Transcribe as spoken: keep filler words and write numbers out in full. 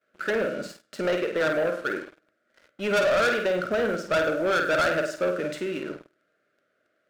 prunes, to make it bear more fruit. You have already been cleansed by the word that I have spoken to you.